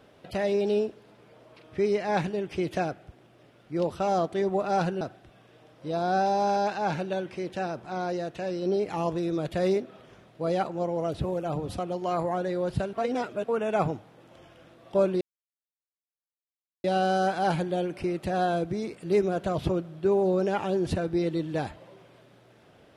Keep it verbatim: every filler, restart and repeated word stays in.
في أهل الكتاب، يخاطب أهل الكتاب يا أهل الكتاب، آيتين عظيمتين، ويأمر رسوله صلى الله عليه وسلم يقول لهم قل يا أهل الكتاب لم تصدون عن سبيل الله